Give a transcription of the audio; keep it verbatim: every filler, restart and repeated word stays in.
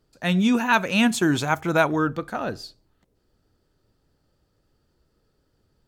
And you have answers after that word because.